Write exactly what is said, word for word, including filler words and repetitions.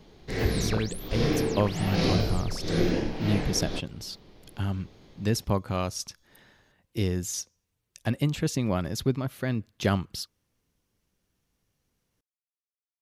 Episode eight of my podcast, New Perceptions. Um, this podcast is an interesting one. It's with my friend Jumps.